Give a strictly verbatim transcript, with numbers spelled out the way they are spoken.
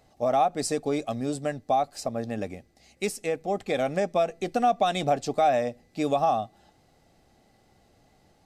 और आप इसे कोई अम्यूजमेंट पार्क समझने लगे। इस एयरपोर्ट के रनवे पर इतना पानी भर चुका है कि वहां